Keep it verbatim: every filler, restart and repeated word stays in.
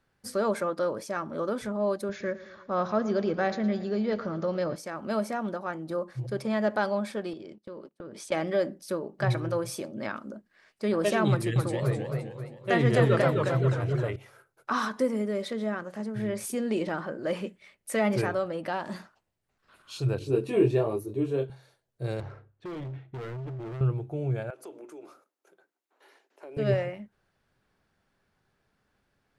所有时候都有项目，有的时候就是呃好几个礼拜甚至一个月可能都没有项目。没有项目的话，你就就天天在办公室里就就闲着就干什么都行那样的，就有项目去做，但是就感觉啊，对对对，是这样的，他就是心理上很累，虽然你啥都没干。是的，是的，就是这样子，就是，嗯、呃，就有人就比如说什么公务员，他坐不住嘛，他那个对。